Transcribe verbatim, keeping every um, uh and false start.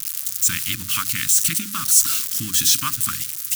在 Apple Podcast、K K B O X 或是 Spotify